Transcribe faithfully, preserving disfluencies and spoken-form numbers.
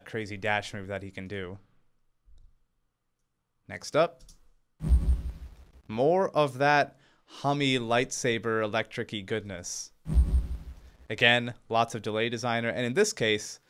crazy dash move that he can do. Next up, more of that hummy lightsaber electric-y goodness. Again, lots of delay designer, and in this case,